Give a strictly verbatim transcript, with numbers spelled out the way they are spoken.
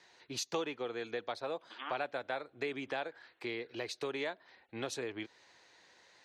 históricos del, del pasado uh-huh. para tratar de evitar que la historia no se desvirtúe.